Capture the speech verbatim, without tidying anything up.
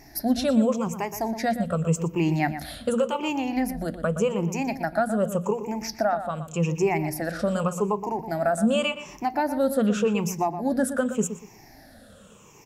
В случае можно стать соучастником преступления. Изготовление или сбыт поддельных денег наказывается крупным штрафом. Те же деяния, совершенные в особо крупном размере, наказываются лишением свободы с конфискацией.